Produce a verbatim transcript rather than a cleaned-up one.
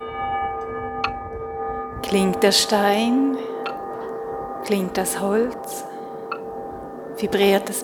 Klingt der Stein, klingt das Holz, vibriert das